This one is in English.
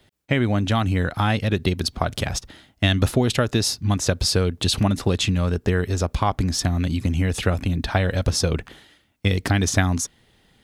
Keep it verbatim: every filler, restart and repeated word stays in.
Hey everyone, John here. I edit David's podcast. And before we start this month's episode, just wanted to let you know that there is a popping sound that you can hear throughout the entire episode. It kind of sounds